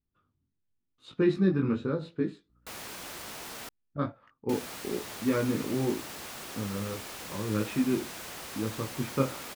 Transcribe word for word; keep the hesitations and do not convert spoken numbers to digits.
Space nedir mesela? Space. Ha, o, o yani o e, her şeyi de yasakmış da